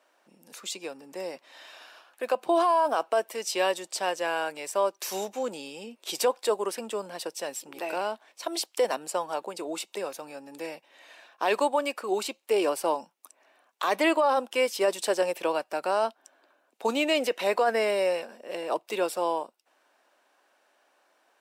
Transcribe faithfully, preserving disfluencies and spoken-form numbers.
소식이었는데, 그러니까 포항 아파트 지하주차장에서 두 분이 기적적으로 생존하셨지 않습니까? 네. 삼십 대 남성하고 이제 오십 대 여성이었는데, 알고 보니 그 오십 대 여성, 아들과 함께 지하주차장에 들어갔다가 본인은 이제 배관에 엎드려서